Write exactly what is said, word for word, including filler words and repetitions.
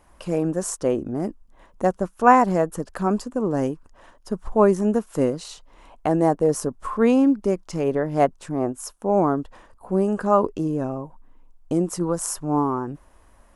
came the statement that the Flatheads had come to the lake to poison the fish, and that their supreme dictator had transformed Queen Coo Ee oh into a swan.